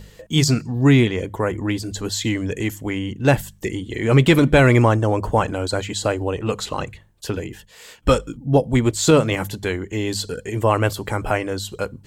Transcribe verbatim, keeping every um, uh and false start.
isn't really a great reason to assume that if we left the E U, I mean, given bearing in mind no one quite knows, as you say, what it looks like to leave. But what we would certainly have to do is uh, environmental campaigners, uh,